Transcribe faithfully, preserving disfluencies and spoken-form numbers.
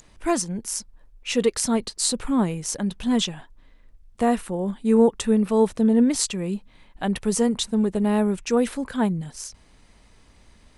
Presents should excite surprise and pleasure. Therefore, you ought to involve them in a mystery and present them with an air of joyful kindness.